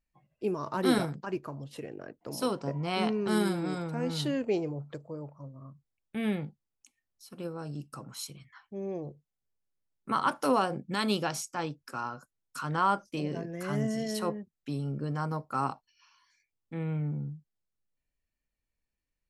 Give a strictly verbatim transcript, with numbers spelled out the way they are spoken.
今ありだ、うん、ありかもしれないと思って。そうだね。うんうんうん、最終日に持ってこようかな。うん。それはいいかもしれない。うん。まあ、あとは何がしたいかかなっていう感じ。ショッピングなのか。うん。